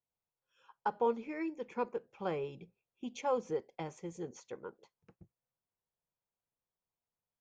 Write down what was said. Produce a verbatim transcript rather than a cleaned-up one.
Upon hearing the trumpet played, he chose it as his instrument.